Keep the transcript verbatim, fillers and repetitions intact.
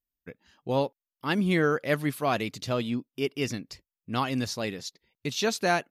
Well, I'm here every Friday to tell you it isn't. Not in the slightest. It's just that